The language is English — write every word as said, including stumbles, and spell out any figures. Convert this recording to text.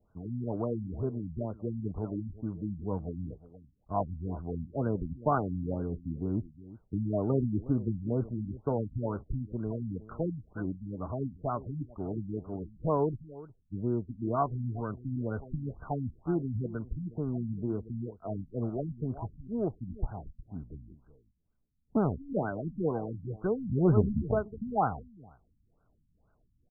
leaning away in the heavily dark end until the S U V drove away. Officers were unable to find the S U V. The uh, lady received information in the stolen car was peaked in the area of Craig Street near the Heights South High School. The vehicle was towed. The, vehicle, the officers were informed that a serious high student had been peeking in the vehicle um, and racing to school for the past few days. Well, yeah, that's a little interesting. Wow.